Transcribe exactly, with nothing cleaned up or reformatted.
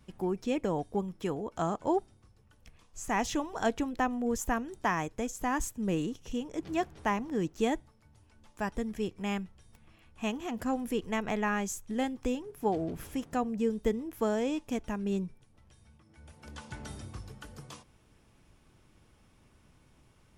của chế độ quân chủ ở Úc. Xả súng ở trung tâm mua sắm tại Texas, Mỹ khiến ít nhất tám người chết. Và tin Việt Nam. Hãng hàng không Vietnam Airlines lên tiếng vụ phi công dương tính với ketamine.